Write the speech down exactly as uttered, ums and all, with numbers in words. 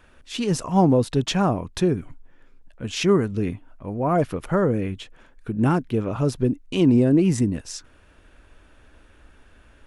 She is almost a child, too. Assuredly, a wife of her age could not give a husband any uneasiness.